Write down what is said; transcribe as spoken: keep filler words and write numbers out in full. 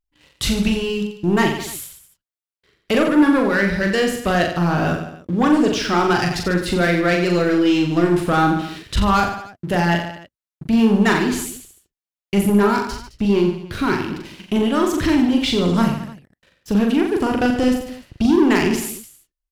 to be nice. I don't remember where I heard this, but uh, one of the trauma experts who I regularly learn from taught that being nice is not being kind. And it also kind of makes you a liar. So have you ever thought about this? Being nice